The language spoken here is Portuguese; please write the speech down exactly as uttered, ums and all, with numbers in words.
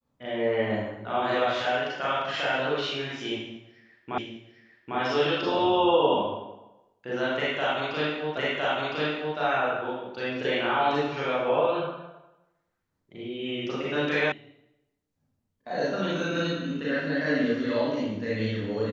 é, dar uma relaxada que tava puxada a rotina aqui. Mas hoje eu tô, apesar de ter que estar ruim, tô indo voltar, tô indo voltar, vou, tô indo treinar. Ontem eu fui jogar bola e tô tentando pegar. Cara, eu também tô tentando ir treinar aqui na academia. Eu fui ontem, treinei de vôlei.